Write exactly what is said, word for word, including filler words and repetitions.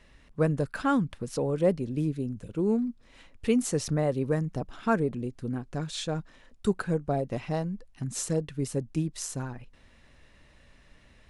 When the Count was already leaving the room, Princess Mary went up hurriedly to Natasha, took her by the hand, and said with a deep sigh,